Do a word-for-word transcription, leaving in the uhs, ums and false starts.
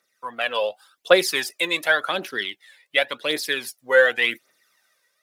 environmental places in the entire country. Yet the places where they